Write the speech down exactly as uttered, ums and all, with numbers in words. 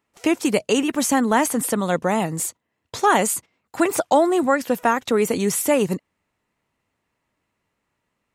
fifty to eighty percent less than similar brands. Plus, Quince only works with factories that use safe and